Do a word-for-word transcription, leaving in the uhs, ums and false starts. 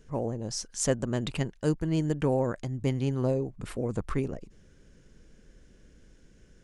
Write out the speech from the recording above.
Holiness, said the mendicant, opening the door and bending low before the prelate.